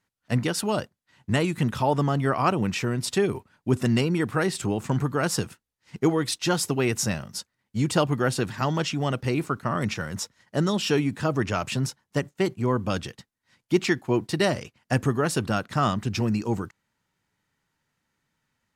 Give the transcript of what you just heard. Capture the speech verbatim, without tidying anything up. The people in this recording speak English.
And guess what? Now you can call them on your auto insurance too with the Name Your Price tool from Progressive. It works just the way it sounds. You tell Progressive how much you want to pay for car insurance, and they'll show you coverage options that fit your budget. Get your quote today at progressive dot com to join the over